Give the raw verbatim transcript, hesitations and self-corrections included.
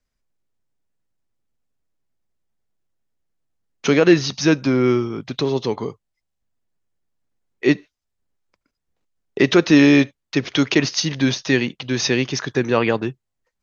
Je regardais des épisodes de, de temps en temps, quoi. Et, et toi, t'es, t'es plutôt quel style de série, de série? Qu'est-ce que t'aimes bien regarder?